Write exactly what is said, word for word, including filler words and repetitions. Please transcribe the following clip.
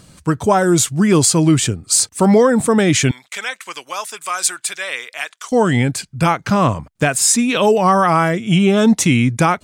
requires real solutions. For more information, connect with a wealth advisor today at corient dot com. That's C O R I E N T dot